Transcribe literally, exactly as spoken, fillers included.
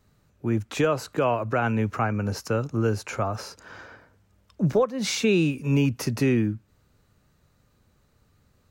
We've just got a brand new Prime Minister, Liz Truss. What does she need to do